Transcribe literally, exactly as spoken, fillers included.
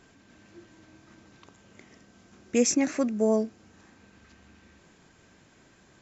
песня футбол